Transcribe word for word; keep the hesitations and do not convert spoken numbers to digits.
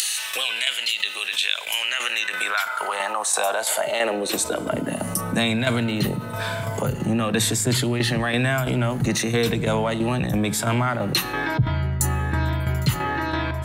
We don't never need to go to jail. We don't never need to be locked away in no cell. That's for animals and stuff like that. They ain't never need it. But, you know, this your situation right now, you know, get your head together while you in it and make something out of it.